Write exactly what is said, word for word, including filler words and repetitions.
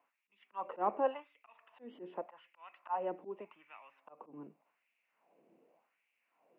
Nicht nur körperlich, auch psychisch hat der Sport daher positive Auswirkungen.